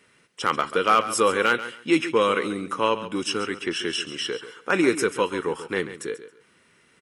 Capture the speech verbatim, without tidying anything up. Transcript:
چند وقت قبل ظاهراً یک بار این کابل دچار کشش میشه ولی اتفاقی رخ نمیده.